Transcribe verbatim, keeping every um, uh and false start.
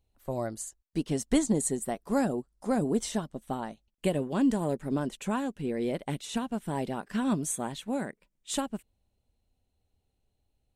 forms. Because businesses that grow, grow with Shopify. Get a one dollar per month trial period at shopify.com slash work. Shopify.